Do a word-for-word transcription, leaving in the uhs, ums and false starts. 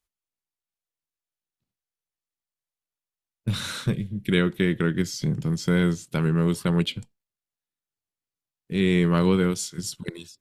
Creo que, creo que sí. Entonces, también me gusta mucho. Eh, Mago de Oz es buenísimo.